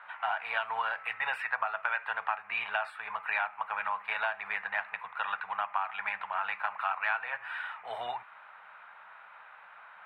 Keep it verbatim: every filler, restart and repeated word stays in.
ඒ අනුව එදින සිට බලපැවැත්වෙන පරිදි ඉල්ලා ස්වීම ක්‍රියාත්මක වෙනවා කියලා නිවේදනයක් නිකුත් කරලා තිබුණා පාර්ලිමේන්තු මාලේකම් කාර්යාලය. ඔහු